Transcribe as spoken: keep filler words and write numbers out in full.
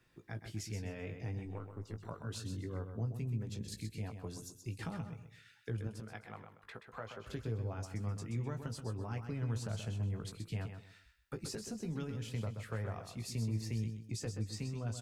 at P C N A and you work with your partners in Europe, one thing you mentioned at S K U Camp was the economy. There's been some economic pressure, particularly over the last few months. You referenced we're likely in a recession when you were at S K U Camp, but you said something really interesting about the trade-offs. You've seen, we've seen, you said we've seen less